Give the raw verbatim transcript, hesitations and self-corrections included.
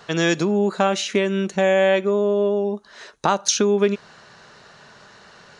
Ducha Świętego patrzył w